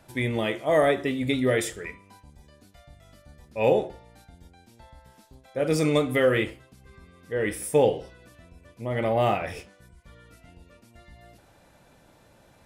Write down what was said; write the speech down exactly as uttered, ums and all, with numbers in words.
being like, all right, then you get your ice cream. Oh. That doesn't look very, very full. I'm not gonna lie.